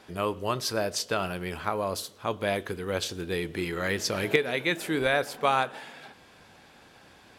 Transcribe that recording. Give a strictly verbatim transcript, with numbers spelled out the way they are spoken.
You know, once that's done, I mean, how else, how bad could the rest of the day be, right? So I get, I get through that spot.